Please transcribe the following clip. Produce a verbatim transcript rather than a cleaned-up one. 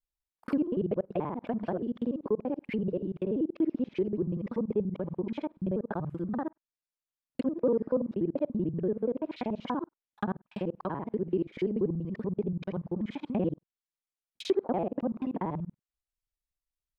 Quý vị và các bạn tham khảo ý kiến của các chuyên gia y tế trước khi sử dụng những thông tin trong cuốn sách nếu còn vướng mắc. Chúng tôi không chịu trách nhiệm đối với các sai sót hoặc hệ quả từ việc sử dụng những thông tin trong cuốn sách này. Sức khỏe trong tay bạn.